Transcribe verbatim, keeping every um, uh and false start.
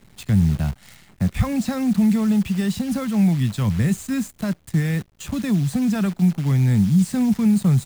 시간입니다. 평창 동계올림픽의 신설 종목이죠. 매스 스타트의 초대 우승자를 꿈꾸고 있는 이승훈 선수.